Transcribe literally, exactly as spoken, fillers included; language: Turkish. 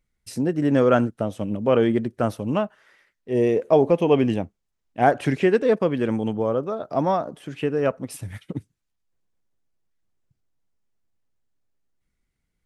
İkisinde dilini öğrendikten sonra, baroya girdikten sonra e, avukat olabileceğim. Yani Türkiye'de de yapabilirim bunu bu arada ama Türkiye'de yapmak istemiyorum.